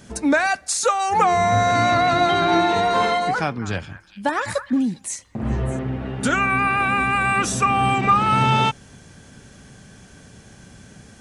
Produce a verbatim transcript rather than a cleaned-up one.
Met zomer! Ik ga het hem zeggen. Waag het niet. De zomer!